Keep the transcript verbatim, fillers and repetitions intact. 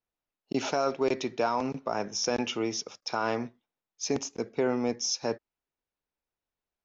He felt weighted down by the centuries of time since the pyramids had